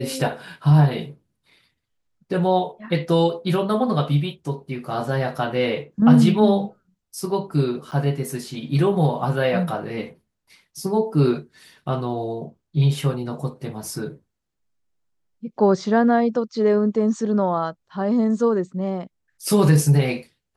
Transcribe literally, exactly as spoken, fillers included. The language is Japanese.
でした。はい。でも、いや、えっと、いろんなものがビビッとっていうか鮮やかで、うんうん。味もすごく派手ですし、色も鮮やうん。かで、すごく、あの、印象に残ってます。結構知らない土地で運転するのは大変そうですね。そうですね。